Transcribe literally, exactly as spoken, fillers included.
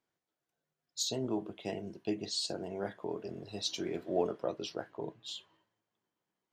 The single became the biggest selling record in the history of Warner Brothers Records.